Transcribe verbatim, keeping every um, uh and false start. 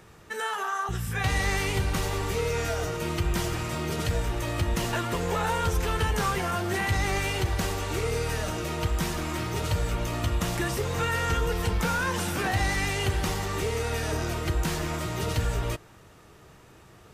In the Hall of Fame, yeah. And the world's gonna know your name, yeah. Cause you burn with the brightest flame, yeah.